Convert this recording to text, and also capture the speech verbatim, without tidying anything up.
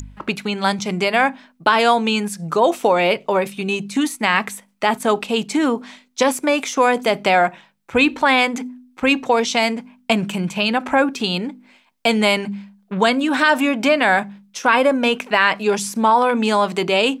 between lunch and dinner, by all means, go for it. Or if you need two snacks, that's okay too. Just make sure that they're pre-planned, pre-portioned, and contain a protein. And then when you have your dinner, try to make that your smaller meal of the day